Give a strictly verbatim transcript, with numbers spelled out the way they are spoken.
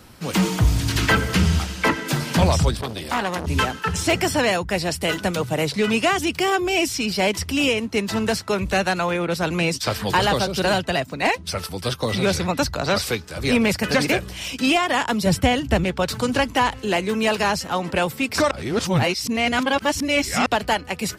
Bueno. Hola, Polls, bon dia. Hola, bon dia. Sé que sabeu que Gestel també ofereix llum i gas i que, a més, si ja ets client, tens un descompte de nou euros al mes a la factura del telèfon, eh? Saps moltes coses. Jo sé moltes coses. Perfecte, aviam. I més que te diré. I ara, amb Gestel, també pots contractar la llum i el gas a un preu fix. Correcte. Nena amb rapes Nessi. Per tant, aquest